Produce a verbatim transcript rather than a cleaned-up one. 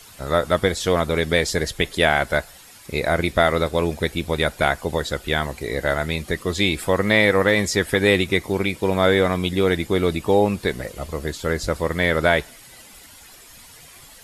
la, la persona dovrebbe essere specchiata e al riparo da qualunque tipo di attacco, poi sappiamo che è raramente così. Fornero, Renzi e Fedeli che curriculum avevano migliore di quello di Conte? Beh, la professoressa Fornero, dai,